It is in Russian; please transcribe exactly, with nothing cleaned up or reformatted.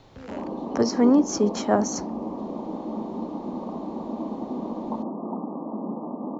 позвонить сейчас